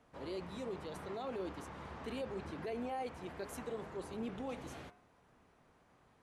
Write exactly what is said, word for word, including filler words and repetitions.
Реагируйте, останавливайтесь, требуйте, гоняйте их, как сидоровых коз, и не бойтесь.